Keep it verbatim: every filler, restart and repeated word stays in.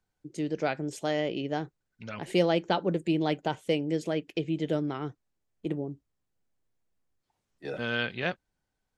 do the Dragon Slayer either. No. I feel like that would have been like that thing is like if he'd have done that, he'd have won. Yeah. Uh, yeah.